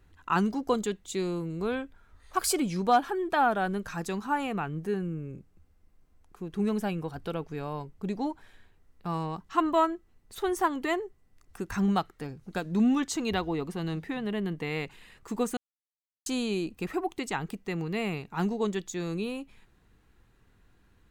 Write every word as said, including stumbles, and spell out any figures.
안구건조증을 확실히 유발한다라는 가정하에 만든 그 동영상인 것 같더라고요. 그리고 어, 한번 손상된 그 각막들, 그러니까 눈물층이라고 여기서는 표현을 했는데 그것은 다시 회복되지 않기 때문에 안구건조증이